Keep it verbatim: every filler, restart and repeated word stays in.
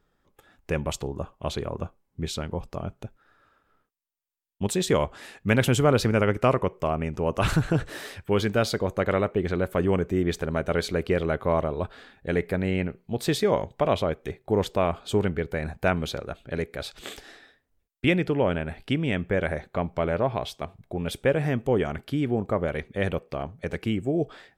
tempastulta asialta missään kohtaa. Että... Mutta siis joo, mennäänkö me syvälle se, mitä tämä kaikki tarkoittaa, niin tuota, voisin tässä kohtaa käydä läpi sen leffan juonitiivistelmä, ei tarvitse kierrellä ja kaarella. Elikkä niin, mutta siis joo, Parasite kuulostaa suurin piirtein tämmöiseltä. Elikkäs pienituloinen Kimien perhe kamppailee rahasta, kunnes perheen pojan Ki-Woon kaveri ehdottaa, että Ki-Woo